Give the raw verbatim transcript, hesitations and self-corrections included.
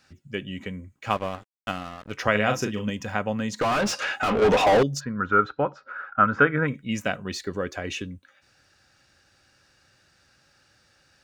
that you can cover uh, the trade outs that you'll need to have on these guys, um, or the holds in reserve spots. Um, the second thing is that risk of rotation.